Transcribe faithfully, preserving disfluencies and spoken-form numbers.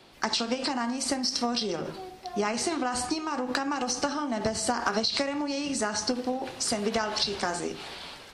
a člověka na něj jsem stvořil. Já jsem vlastníma rukama roztahl nebesa a veškerému jejich zástupu jsem vydal příkazy.